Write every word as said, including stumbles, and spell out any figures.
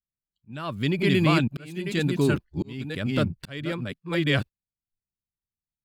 నా వినికిడిని ప్రశ్నించేందుకు మీకెంత ధైర్యం?